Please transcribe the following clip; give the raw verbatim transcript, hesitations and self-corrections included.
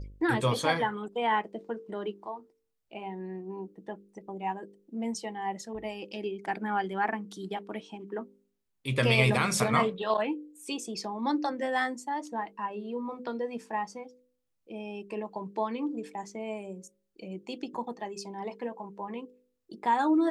No, Entonces, es que si hablamos de arte folclórico, eh, te, te podría mencionar sobre el Carnaval de Barranquilla, por ejemplo. Y también hay danza, ¿no? Joe. Sí, sí, son un montón de danzas, hay un montón de disfraces eh, que lo componen, disfraces eh, típicos o tradicionales que lo componen, y cada uno